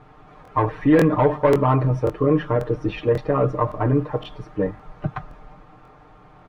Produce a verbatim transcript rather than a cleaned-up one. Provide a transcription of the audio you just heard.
Auf vielen aufrollbaren Tastaturen schreibt es sich schlechter als auf einem Touchdisplay.